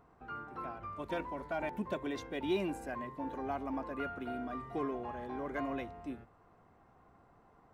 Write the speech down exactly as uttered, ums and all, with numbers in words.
Poter portare tutta quell'esperienza nel controllare la materia prima, il colore, l'organoletti.